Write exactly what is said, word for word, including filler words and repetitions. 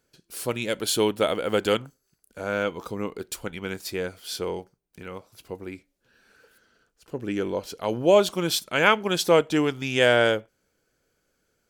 funny episode that I've ever done. Uh, we're coming up at twenty minutes here, so you know it's probably it's probably a lot. I was gonna, I am gonna start doing the uh,